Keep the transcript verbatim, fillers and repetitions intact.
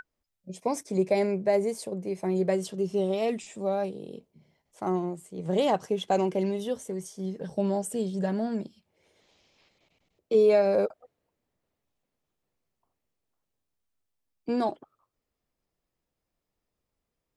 Je pense qu'il est quand même basé sur des enfin, il est basé sur des faits réels, tu vois? Et enfin, c'est vrai. Après, je sais pas dans quelle mesure, c'est aussi romancé évidemment, mais et heu, non.